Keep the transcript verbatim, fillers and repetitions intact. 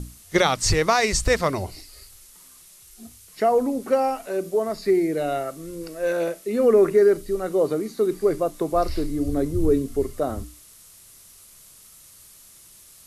Grazie, vai Stefano. Ciao Luca, eh, buonasera. Eh, io volevo chiederti una cosa, visto che tu hai fatto parte di una Juve importante.